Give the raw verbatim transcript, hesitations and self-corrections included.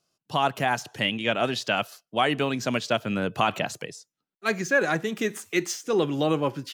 podcast ping. You got other stuff. Why are you building so much stuff in the podcast space? Like I said, I think it's it's still a lot of opportunity